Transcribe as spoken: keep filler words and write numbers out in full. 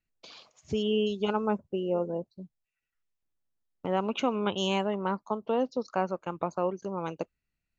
Sí, yo no me fío de eso. Me da mucho miedo y más con todos estos casos que han pasado últimamente.